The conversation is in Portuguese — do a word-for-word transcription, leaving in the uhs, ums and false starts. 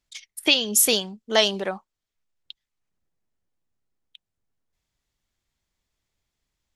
Sim, sim, lembro.